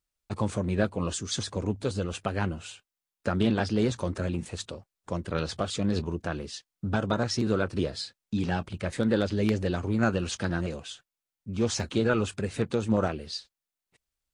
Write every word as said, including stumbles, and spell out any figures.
a conformidad con los usos corruptos de los paganos. También las leyes contra el incesto, contra las pasiones brutales, bárbaras idolatrías, y la aplicación de las leyes de la ruina de los cananeos. Dios adquiera los preceptos morales.